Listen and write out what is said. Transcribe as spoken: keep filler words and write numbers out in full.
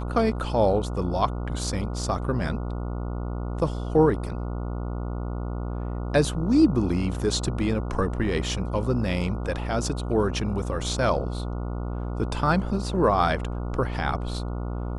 Hawkeye calls the Lac du Saint-Sacrement the Horican, as we believe this to be an appropriation of the name that has its origin with ourselves. The time has arrived, perhaps,